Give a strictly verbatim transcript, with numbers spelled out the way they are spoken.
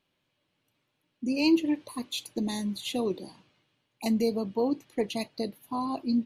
The angel touched the man's shoulder, and they were both projected far into